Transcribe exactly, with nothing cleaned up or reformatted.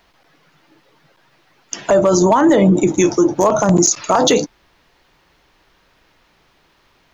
I was wondering if you would work on this project.